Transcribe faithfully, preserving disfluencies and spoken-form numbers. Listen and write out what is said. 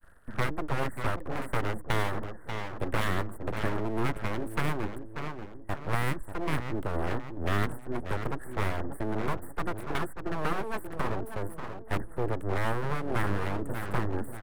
Heard the door shut and the sitters bowed. The dogs became more time silent. At last the nightingale, lost in the thicket of shrubs, in the midst of its most melodious cadences, had fluted low and low into stillness.